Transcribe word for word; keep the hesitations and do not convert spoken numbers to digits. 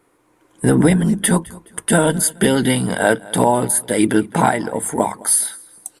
The women took turns building a tall stable pile of rocks.